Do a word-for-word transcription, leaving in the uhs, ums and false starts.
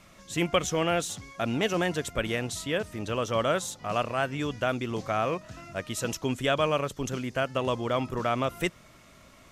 Cinc persones amb més o menys experiència, fins aleshores, a la ràdio d'àmbit local, a qui se'ns confiava la responsabilitat d'elaborar un programa fet